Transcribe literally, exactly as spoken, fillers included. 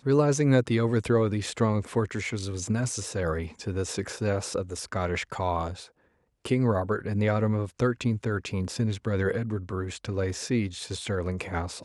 Realizing that the overthrow of these strong fortresses was necessary to the success of the Scottish cause, King Robert in the autumn of thirteen thirteen sent his brother Edward Bruce to lay siege to Stirling Castle.